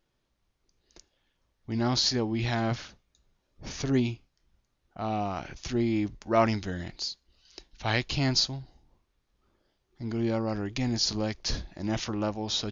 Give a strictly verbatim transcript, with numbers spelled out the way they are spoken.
we now see that we have three uh, three routing variants. If I hit cancel and go to the router again and select an effort level such